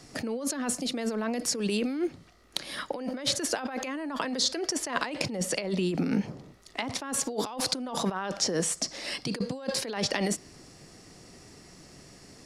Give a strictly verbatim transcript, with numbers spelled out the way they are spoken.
Gnose, hast nicht mehr so lange zu leben und möchtest aber gerne noch ein bestimmtes Ereignis erleben. Etwas, worauf du noch wartest. Die Geburt vielleicht eines